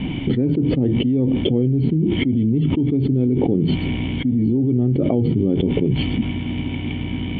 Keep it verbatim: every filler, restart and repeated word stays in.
Interesse zeigt Georg Theunissen für die nicht professionelle Kunst, für die sogenannte Außenseiterkunst.